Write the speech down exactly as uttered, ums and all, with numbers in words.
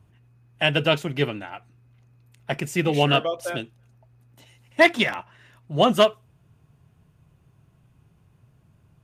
and the Ducks would give him that. I could see the one up. Sure Heck yeah, one's up.